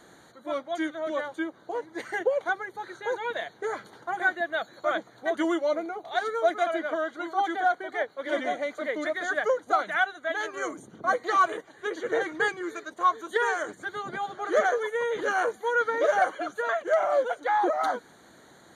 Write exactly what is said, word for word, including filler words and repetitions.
One, two, one, two, one, one. How many fucking stairs are there? Yeah. I don't goddamn know. All right. Well, do we want to know? I don't know. Like that's encouragement for two bad people? Okay, okay, okay. Hang some food up there. Food signs. Out of the venue. Menus. I got it. They should hang menus at the tops of stairs. Yes. Then there'll be all the motivation we need. Yes. Motivation. Yes. Yes. Let's go.